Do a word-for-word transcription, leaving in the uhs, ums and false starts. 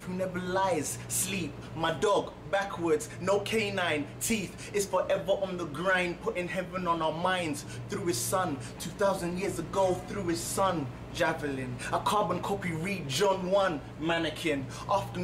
Who never lies, sleep, my dog, backwards, no canine, teeth, is forever on the grind, putting heaven on our minds, through his son, two thousand years ago, through his son, Javelin, a carbon copy, read John one, mannequin, often